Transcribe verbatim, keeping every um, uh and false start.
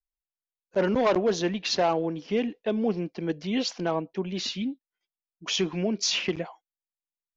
Rnu ɣer wazal i yesɛa ungal ammud n tmedyazt neɣ n tullisin deg usegmu n tsekla.